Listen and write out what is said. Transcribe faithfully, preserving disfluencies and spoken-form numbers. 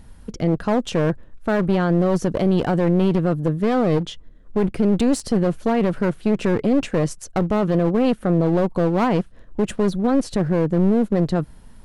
and culture, far beyond those of any other native of the village, would conduce to the flight of her future interests above and away from the local life which was once to her the movement of